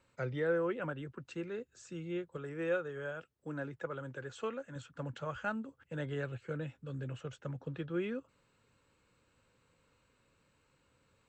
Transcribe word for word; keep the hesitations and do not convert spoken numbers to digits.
Al día de hoy, Amarillos por Chile sigue con la idea de llevar una lista parlamentaria sola. En eso estamos trabajando, en aquellas regiones donde nosotros estamos constituidos.